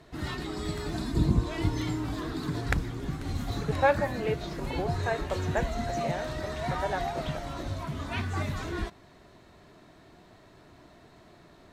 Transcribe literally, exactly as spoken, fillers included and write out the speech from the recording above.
Die Bevölkerung lebt zum Großteil vom Fremdenverkehr und von der Landwirtschaft.